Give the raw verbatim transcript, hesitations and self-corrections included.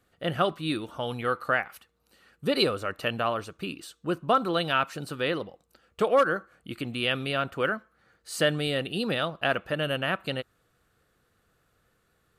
and help you hone your craft. Videos are ten dollars a piece, with bundling options available. To order, you can D M me on Twitter, send me an email at a pen and a napkin